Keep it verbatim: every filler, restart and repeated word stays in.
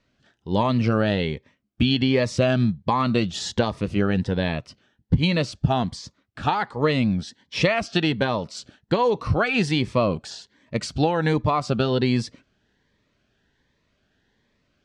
lingerie, B D S M bondage stuff if you're into that, penis pumps, cock rings, chastity belts. Go crazy, folks. Explore new possibilities.